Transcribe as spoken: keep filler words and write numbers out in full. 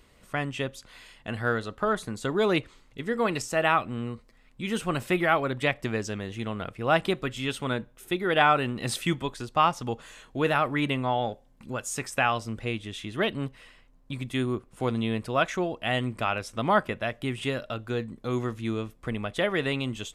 friendships and her as a person. So really, if you're going to set out and you just want to figure out what objectivism is, you don't know if you like it, but you just want to figure it out in as few books as possible without reading all, what, six thousand pages she's written, you could do For the New Intellectual and Goddess of the Market. That gives you a good overview of pretty much everything in just